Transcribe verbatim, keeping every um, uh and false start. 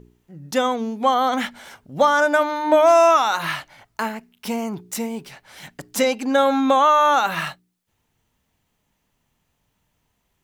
Don't want, wanna no more. I can't take, take no more.